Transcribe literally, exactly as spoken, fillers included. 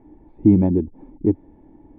He amended, If